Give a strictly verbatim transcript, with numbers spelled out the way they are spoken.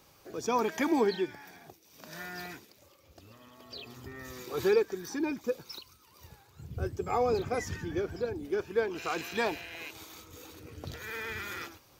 وساوري قيموه اللي وثلاث السنة التبعوان الخاص يا فلان يا فلان يفعل فلان